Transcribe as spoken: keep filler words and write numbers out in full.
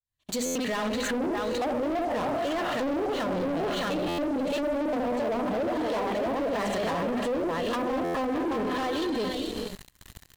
जिसमें ground floor ground और ground air ground शामिल है शामिल है क्या है क्या है खाली